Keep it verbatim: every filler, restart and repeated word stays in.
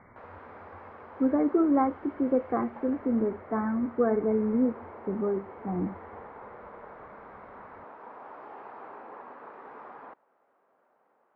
Would I do like to see the castles in the town where they live, the boy exclaimed.